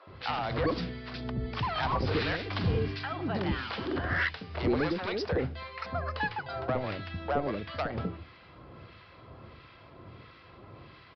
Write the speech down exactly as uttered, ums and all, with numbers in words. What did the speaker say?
Uh, good. Apple's sitting there. It's over now. Game will go for next turn. Round one. Round one. Sorry.